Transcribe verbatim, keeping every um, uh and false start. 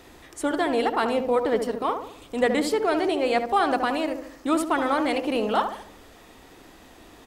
சுடு தண்ணியில் பன்னீர் போட்டு வச்சுருக்கோம். இந்த டிஷ்ஷுக்கு வந்து நீங்கள் எப்போ அந்த பன்னீர் யூஸ் பண்ணணும்னு நினைக்கிறீங்களோ